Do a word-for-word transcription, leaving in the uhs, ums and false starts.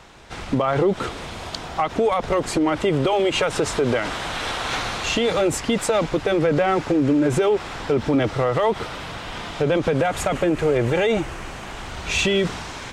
Baruch acum aproximativ două mii șase sute de ani. Și în schiță putem vedea cum Dumnezeu îl pune proroc, vedem pedeapsa pentru evrei și